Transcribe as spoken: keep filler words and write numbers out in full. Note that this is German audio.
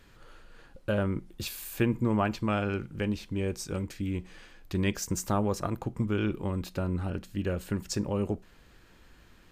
Ähm, ich finde nur manchmal, wenn ich mir jetzt irgendwie den nächsten Star Wars angucken will und dann halt wieder fünfzehn Euro